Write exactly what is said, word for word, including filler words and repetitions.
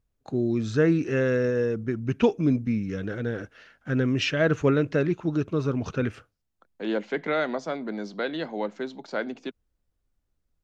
وازاي آه، ب- بتؤمن بيه؟ يعني انا انا مش عارف، ولا انت ليك وجهة نظر مختلفة؟ هي الفكرة مثلا بالنسبة لي، هو الفيسبوك ساعدني كتير